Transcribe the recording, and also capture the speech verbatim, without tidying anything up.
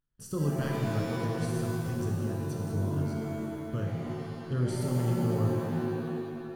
still look back and be like, okay, there's some things that he had, some flaws, but there are so many more